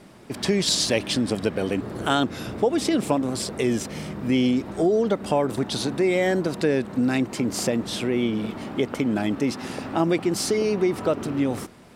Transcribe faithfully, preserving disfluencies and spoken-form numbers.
We have two sections of the building, and what we see in front of us is the older part of which is at the end of the nineteenth century, eighteen nineties, and we can see we've got, you know,